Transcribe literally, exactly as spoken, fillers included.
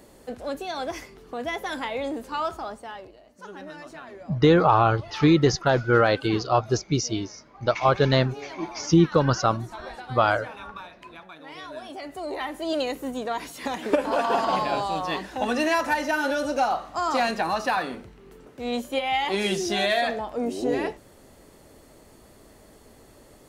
我记得我在我在上海日子超少下雨的，上海没有下雨哦。There are three described varieties of the species. The autonym C. comosum var. 没有，我以前住宜兰是一年四季都在下雨。一年四季。我们今天要开箱的就是这个。既然讲到下雨，雨鞋。雨鞋。什么雨鞋？